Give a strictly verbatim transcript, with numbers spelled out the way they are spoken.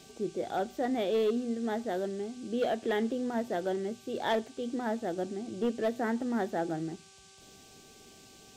स्थित है। ऑप्शन है ए हिंद महासागर में, बी अटलांटिक महासागर में, सी आर्कटिक महासागर में, डी प्रशांत महासागर में।